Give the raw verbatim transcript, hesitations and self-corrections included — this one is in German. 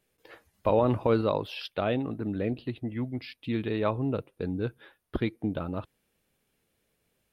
Bauernhäuser aus Stein und im ländlichen Jugendstil der Jahrhundertwende prägten danach.